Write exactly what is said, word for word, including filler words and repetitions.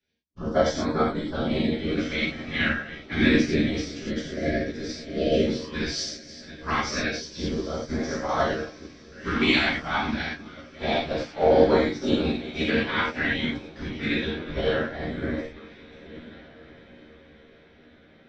professional company coming in and doing a fake here, and then it's going to use the trickster to disclose this process to a future buyer. For me, I found that that has always been, even after you completed the repair and you're